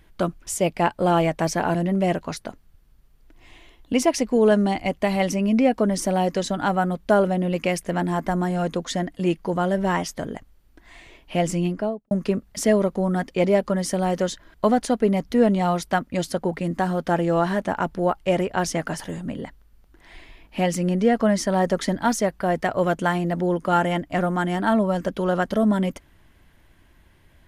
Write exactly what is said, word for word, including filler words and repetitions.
sekä laaja tasa-arvoinen verkosto. Lisäksi kuulemme, että Helsingin Diakonissalaitos on avannut talven yli kestävän hätämajoituksen liikkuvalle väestölle. Helsingin kaupunki, seurakunnat ja Diakonissalaitos ovat sopineet työnjaosta, jossa kukin taho tarjoaa hätäapua eri asiakasryhmille. Helsingin Diakonissalaitoksen asiakkaita ovat lähinnä Bulgarian ja Romanian alueelta tulevat romanit